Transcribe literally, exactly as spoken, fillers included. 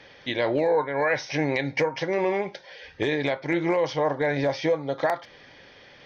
Et la World Wrestling Entertainment est la plus grosse organisation de catch